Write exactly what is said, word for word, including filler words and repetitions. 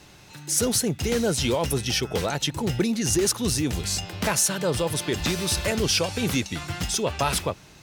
São centenas de ovos de chocolate com brindes exclusivos. Caçada aos ovos perdidos é no Shopping V I P. Sua Páscoa